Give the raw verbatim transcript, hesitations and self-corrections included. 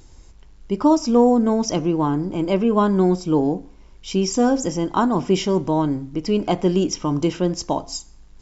because Low knows everyone and everyone knows Low, she serves as an unofficial bond between athletes from different sports